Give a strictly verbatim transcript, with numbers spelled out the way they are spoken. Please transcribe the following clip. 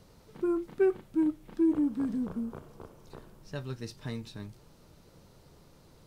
Boop, boop, boop, boop, boop, boop, boop. Let's have a look at this painting.